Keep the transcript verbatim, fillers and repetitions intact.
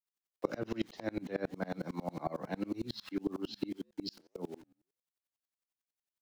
For every ten dead men among our enemies, you will receive a piece of gold.